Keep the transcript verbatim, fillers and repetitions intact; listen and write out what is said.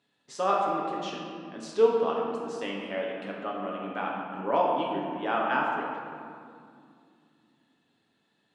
He saw it from the kitchen, and still thought it was the same hare that kept on running about, and were all eager to be out after it.